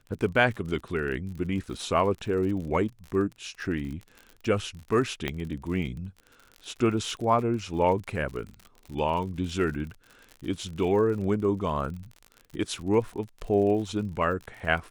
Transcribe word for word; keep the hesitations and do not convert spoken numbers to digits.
At the back of the clearing, beneath a solitary white birch tree, just bursting into green, stood a squatter's log cabin, long deserted, its door and window gone, its roof of poles and bark half